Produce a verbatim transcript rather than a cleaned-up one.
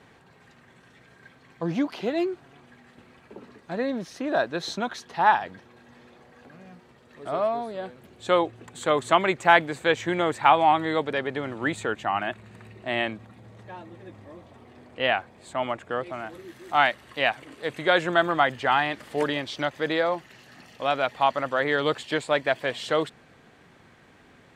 Are you kidding? I didn't even see that. This snook's tagged. Oh, yeah. So, so somebody tagged this fish, who knows how long ago, but they've been doing research on it. And Scott, look at the growth on it. Yeah, so much growth on that. All right, yeah. If you guys remember my giant forty inch snook video, we'll have that popping up right here. It looks just like that fish. So